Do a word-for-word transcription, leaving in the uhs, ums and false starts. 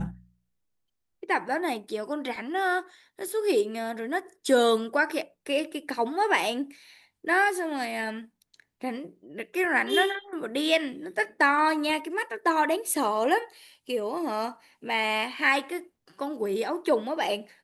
Cái tập đó này kiểu con rắn nó nó xuất hiện ờ, rồi nó trườn qua cái cái cái cổng á bạn. Đó xong rồi ờ, rảnh cái rảnh đó nó màu đen, nó rất to nha, cái mắt nó to đáng sợ lắm, kiểu hả, mà hai cái con quỷ áo trùng á bạn